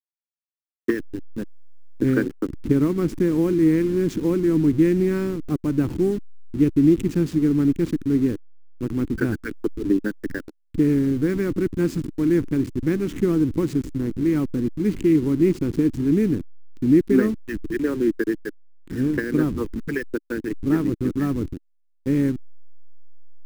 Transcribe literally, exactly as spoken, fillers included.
Ε, χαιρόμαστε όλοι οι Έλληνες, όλη η ομογένεια απανταχού για την νίκη σας στις γερμανικές εκλογές. Πραγματικά. Και βέβαια πρέπει να είστε πολύ ευχαριστημένος και ο αδελφός σας στην Αγγλία, ο Περικλής, και οι γονείς σας, έτσι δεν είναι? Στην Ήπειρο. Ναι, είναι όλοι οι Περικλής. Ε, μπράβο. Μπράβο, μπράβο. Ε,